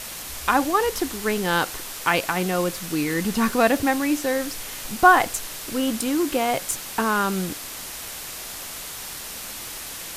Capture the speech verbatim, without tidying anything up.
I wanted to bring up, I, I know it's weird to talk about if memory serves, but we do get, um,